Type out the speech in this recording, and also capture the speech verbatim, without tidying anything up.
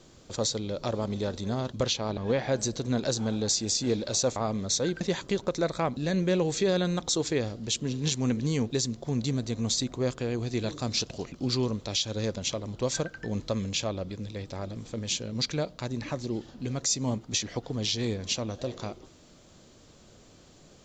فاصل أربعة مليار دينار برشا على واحد. زادتنا الأزمة السياسية للأسف عام صعيب. هذه حقيقة الأرقام لا نبالغوا فيها لا نقصوا فيها. باش نجموا نبنيو لازم يكون ديما دياغنوستيك واقعي، وهذه الأرقام شو تقول. الأجور نتاع الشهر هذا إن شاء الله متوفرة ونطمن إن شاء الله بإذن الله تعالى ما فماش مشكلة. قاعدين نحضروا لو ماكسيموم باش الحكومة الجاية إن شاء الله تلقى